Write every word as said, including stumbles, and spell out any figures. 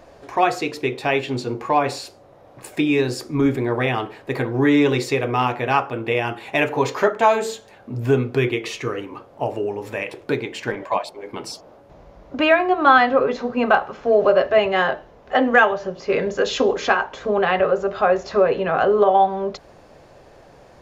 price expectations and price fears moving around that can really set a market up and down. And of course, cryptos, the big extreme of all of that, big extreme price movements. Bearing in mind what we were talking about before, with it being a, in relative terms, a short, sharp tornado as opposed to a, you know, a long